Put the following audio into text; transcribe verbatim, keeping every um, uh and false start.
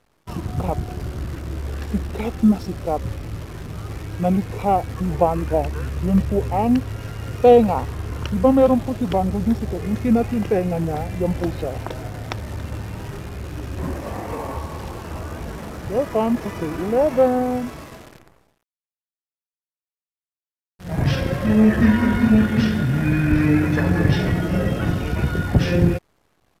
Sikat. Sikat na sikat na likha ni Van Gogh. Yun po ang tenga. Diba meron po si Van Gogh yung sikat, yung kinat yung tenga niya, yan po siya. Welcome to K eleven.